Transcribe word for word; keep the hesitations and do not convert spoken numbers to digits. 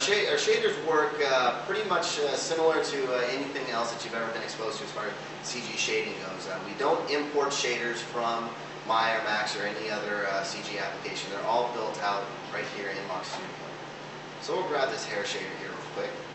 Our shaders work uh, pretty much uh, similar to uh, anything else that you've ever been exposed to as far as C G shading goes. Uh, we don't import shaders from Maya or Max or any other uh, C G application. They're all built out right here in Mox Studio. So we'll grab this hair shader here real quick.